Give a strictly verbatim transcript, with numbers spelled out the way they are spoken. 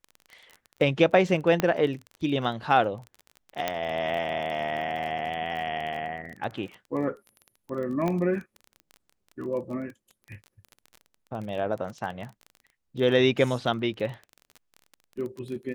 ¿En qué país se encuentra el Kilimanjaro? Eh, Aquí. Por el, por el nombre, yo voy a poner. Para mirar a Tanzania. Yo le di que Mozambique. Yo puse que